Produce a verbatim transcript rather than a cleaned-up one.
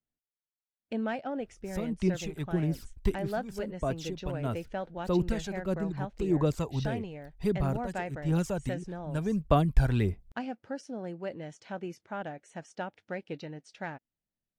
In my own experience serving clients, I loved witnessing the joy they felt watching their hair grow healthier, shinier, and more vibrant, says Knowles. I have personally witnessed how these products have stopped breakage in its tracks.